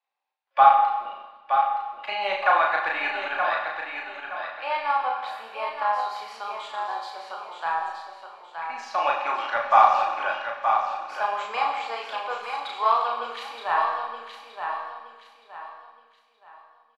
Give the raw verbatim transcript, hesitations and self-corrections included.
Papo, papo. Quem é aquela rapariga de vermelho? É a nova presidente da Associação de Estudantes da Faculdade. Quem são aqueles rapazes branco? São os membros da equipa de futebol da Universidade.